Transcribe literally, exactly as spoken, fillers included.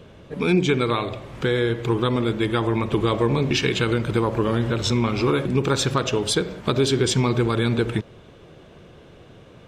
În general, pe programele de government to government, și aici avem câteva programe care sunt majore, nu prea se face offset, va trebui să găsim alte variante prin